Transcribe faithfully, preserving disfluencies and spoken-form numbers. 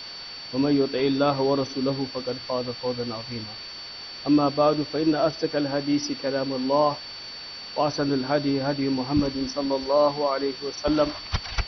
ومن يطع الله ورسوله فقد فاز فوزا عظيما. أما بعد فإن أصدق الحديث كلام الله وأحسن الهدي هدي محمد صلى الله عليه وسلم